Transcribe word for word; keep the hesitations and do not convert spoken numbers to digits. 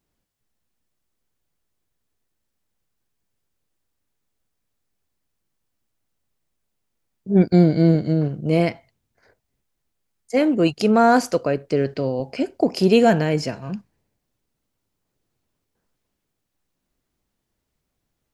うんうんうんうん。ね。全部行きますとか言ってると、結構キリがないじゃん。